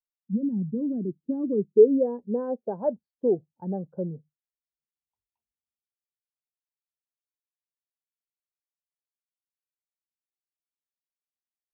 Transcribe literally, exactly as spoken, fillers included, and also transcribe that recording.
yana daura da shagon sayayya na Sahad Store a nan Kano.